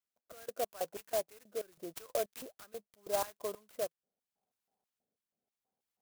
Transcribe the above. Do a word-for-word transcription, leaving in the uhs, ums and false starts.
कर कपाती खातीर गरजेच्यो अटी आमी पुराय करूंक शकता.